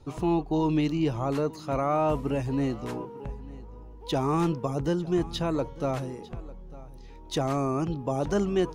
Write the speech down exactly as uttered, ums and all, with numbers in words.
जुल्फों को मेरी हालत ख़राब रहने दो। चांद बादल में अच्छा लगता है, चांद बादल में